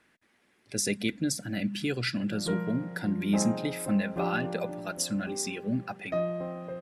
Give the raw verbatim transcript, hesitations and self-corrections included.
Das Ergebnis einer empirischen Untersuchung kann wesentlich von der Wahl der Operationalisierung abhängen.